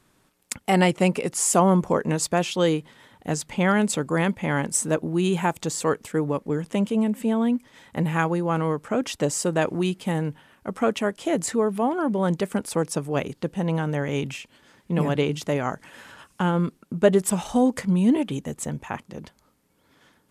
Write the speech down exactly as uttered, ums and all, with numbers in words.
And I think it's so important, especially as parents or grandparents, that we have to sort through what we're thinking and feeling and how we want to approach this so that we can approach our kids who are vulnerable in different sorts of ways, depending on their age, you know, yeah. what age they are. Um, but it's a whole community that's impacted.